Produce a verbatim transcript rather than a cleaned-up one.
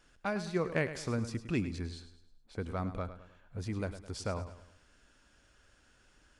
"As your Excellency pleases," said Vampa, as he left the cell.